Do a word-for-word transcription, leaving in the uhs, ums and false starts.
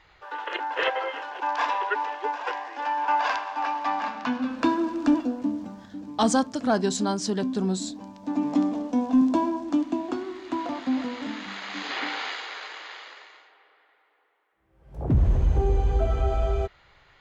Azadlık Radyosu'ndan söylep durumuz.